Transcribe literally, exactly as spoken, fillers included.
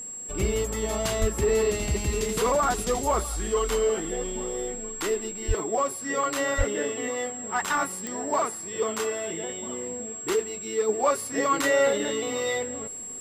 Give me your essay. So I say, what's your name? Baby girl, what's your name? I ask you, what's your name? Baby girl, what's your name?